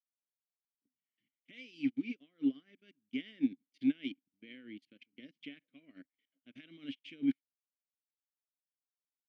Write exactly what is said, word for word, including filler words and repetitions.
Hey, we are live again tonight. Very special guest, Jack Carr. I've had him on a show before.